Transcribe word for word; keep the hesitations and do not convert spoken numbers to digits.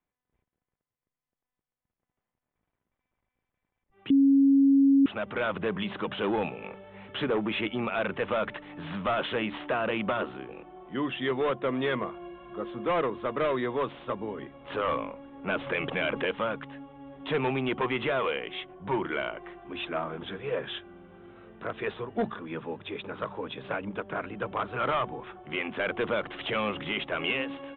Już naprawdę blisko przełomu. Przydałby się im artefakt z waszej starej bazy. Już jego tam nie ma. Gasudarow zabrał jego z sobą. Co? Następny artefakt? Czemu mi nie powiedziałeś, burlak? Myślałem, że wiesz. Profesor ukrył jego gdzieś na zachodzie, zanim dotarli do bazy Arabów. Więc artefakt wciąż gdzieś tam jest?